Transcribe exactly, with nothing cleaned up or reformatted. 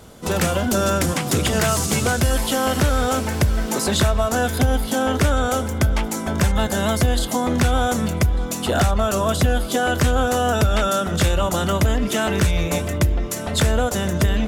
ببرم تو که رفتی مدد کردم واسه شبم خف کردم انقدر ازش خوندم که همه رو عاشق کردم چرا منو غم کردی چرا دل دل